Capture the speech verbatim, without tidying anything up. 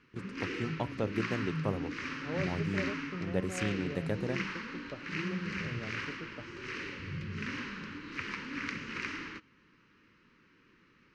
تقييم أكتر جدًا للطلبة، هو الفكرة المعيدين بس إن هم والمدرسين والدكاترة. يعملوا خطة تقييم يعني خطة تق